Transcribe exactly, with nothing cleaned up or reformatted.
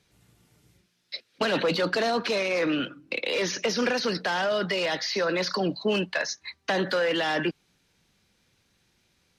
Bueno, pues yo creo que es, es un resultado de acciones conjuntas, tanto de la